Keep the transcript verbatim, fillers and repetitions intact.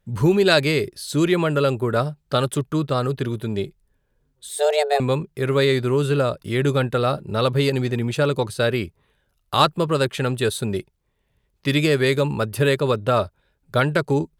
భూమిలాగే సూర్యమండలంకూడా తన చుట్టూ తాను తిరుగుతుంది. సూర్యబింబం ఇరవై ఐదు రోజుల ఏడు గంటల నలభై ఎనిమిది నిమిషాలకొకసారి ఆత్మప్రదక్షిణం చేస్తుంది. తిరిగే వేగం మధ్యరేఖ వద్ద గంటకు